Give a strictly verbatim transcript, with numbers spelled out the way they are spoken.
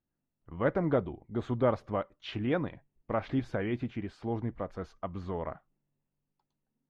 В этом году государства-члены прошли в Совете через сложный процесс обзора.